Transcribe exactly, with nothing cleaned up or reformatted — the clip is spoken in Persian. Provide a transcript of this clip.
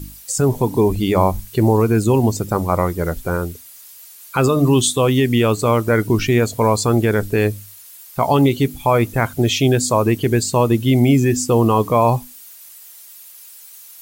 سنخ و گروهیا که مورد ظلم و ستم قرار گرفتند. از آن روستایی بیازار در گوشه از خراسان گرفته تا آن یکی پای تخت نشین ساده که به سادگی میزیسته و ناگاه